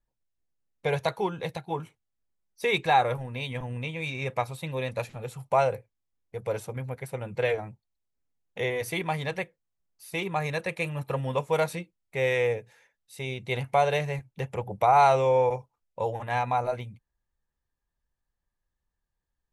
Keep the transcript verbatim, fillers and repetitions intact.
Pero está cool, está cool. Sí, claro, es un niño, es un niño y de paso sin orientación de sus padres, que por eso mismo es que se lo entregan. Eh, sí, imagínate, sí, imagínate que en nuestro mundo fuera así, que si tienes padres des- despreocupados o una mala